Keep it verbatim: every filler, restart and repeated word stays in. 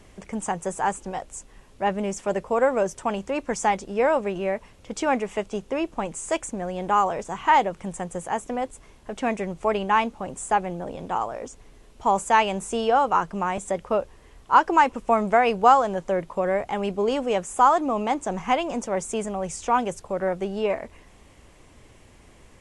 with consensus estimates. Revenues for the quarter rose twenty-three percent year-over-year to two hundred fifty-three point six million dollars, ahead of consensus estimates of two hundred forty-nine point seven million dollars. Paul Sagan, C E O of Akamai, said, quote, Akamai performed very well in the third quarter, and we believe we have solid momentum heading into our seasonally strongest quarter of the year.